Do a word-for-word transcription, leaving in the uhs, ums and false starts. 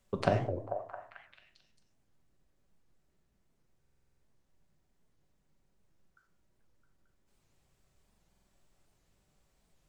होता है।